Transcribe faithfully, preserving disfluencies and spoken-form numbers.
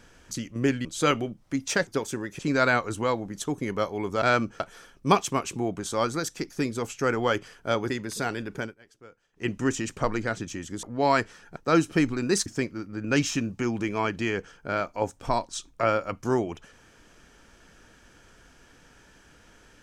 million. So we'll be checking, Doctor Rick, checking that out as well. We'll be talking about all of that. Um, much, much more besides. Let's kick things off straight away uh, with Stephen Sand, independent expert in British public attitudes. Because why those people in this think that the nation-building idea uh, of parts uh, abroad